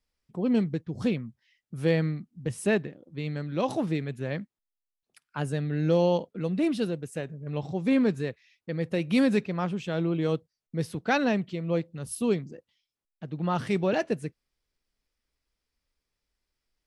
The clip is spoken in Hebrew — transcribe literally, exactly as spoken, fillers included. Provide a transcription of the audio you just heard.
הביקורים הם בטוחים, והם בסדר, ואם הם לא חווים את זה, אז הם לא לומדים שזה בסדר, הם לא חווים את זה, הם מתייגים את זה כמשהו שעלול להיות מסוכן להם, כי הם לא התנסו עם זה. הדוגמה הכי בולטת זה